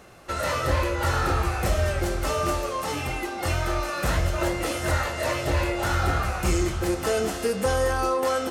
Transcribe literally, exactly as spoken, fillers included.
दयावन